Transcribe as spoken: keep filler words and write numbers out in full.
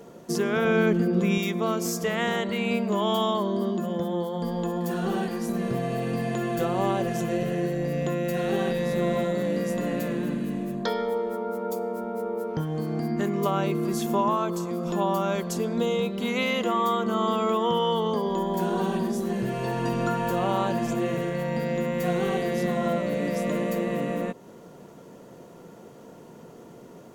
And leave us standing all alone. God is there. God is there. God is always there. And life is far too hard to make it on our own. God is there. God is there. God is always there.